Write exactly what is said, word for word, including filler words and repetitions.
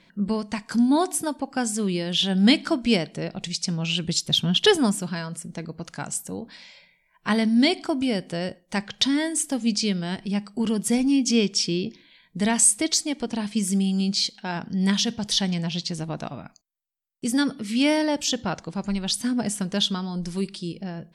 bo tak mocno pokazuje, że my kobiety, oczywiście możesz być też mężczyzną słuchającym tego podcastu, ale my kobiety tak często widzimy, jak urodzenie dzieci drastycznie potrafi zmienić nasze patrzenie na życie zawodowe. I znam wiele przypadków, a ponieważ sama jestem też mamą dwójki